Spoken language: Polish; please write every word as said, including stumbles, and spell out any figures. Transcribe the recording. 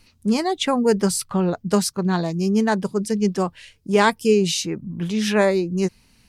nie na ciągłe dosko- doskonalenie, nie na dochodzenie do jakiejś bliżej nie